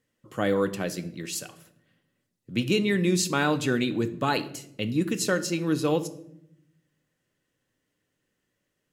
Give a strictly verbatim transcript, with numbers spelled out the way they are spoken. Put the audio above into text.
prioritizing yourself. Begin your new smile journey with Byte, and you could start seeing results